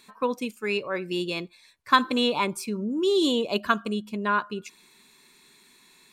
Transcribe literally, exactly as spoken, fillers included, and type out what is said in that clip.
cruelty-free or vegan company. And to me, a company cannot be